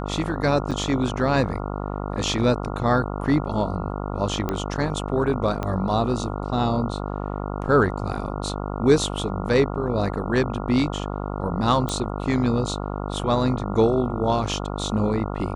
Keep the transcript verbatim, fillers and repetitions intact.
she forgot that she was driving as she let the car creep on while she was transported by armadas of clouds, prairie clouds, wisps of vapor like a ribbed beach, or mounts of cumulus swelling to gold-washed snowy peaks.